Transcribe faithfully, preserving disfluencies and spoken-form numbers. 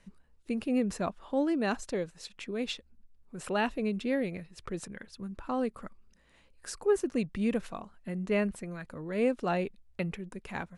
thinking himself wholly master of the situation, was laughing and jeering at his prisoners when Polychrome, exquisitely beautiful and dancing like a ray of light, entered the cavern.